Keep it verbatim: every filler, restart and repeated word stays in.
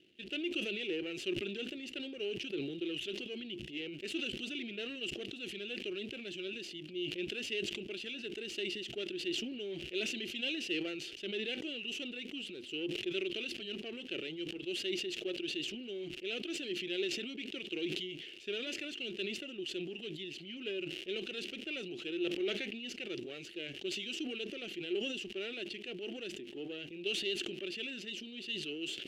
El británico Daniel Evans sorprendió al tenista número ocho del mundo, el austriaco Dominic Thiem. Eso después de eliminarlo en los cuartos de final del torneo internacional de Sydney, en tres sets con parciales de tres seis, seis cuatro y seis uno. En las semifinales, Evans se medirá con el ruso Andrei Kuznetsov, que derrotó al español Pablo Carreño por dos seis, seis cuatro y seis uno. En la otra semifinal, el serbio Viktor Troicki se verá las caras con el tenista de Luxemburgo Gilles Müller. En lo que respecta a las mujeres, la polaca Agnieszka Radwanska consiguió su boleto a la final luego de superar a la checa Bárbara Strykova en dos sets con parciales de seis uno y seis dos.